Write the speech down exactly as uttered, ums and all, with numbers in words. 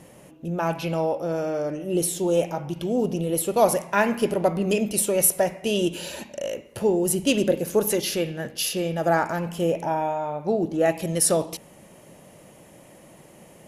Immagino eh, le sue abitudini, le sue cose, anche probabilmente i suoi aspetti eh, positivi, perché forse ce, n- ce n'avrà anche avuti, eh, che ne so,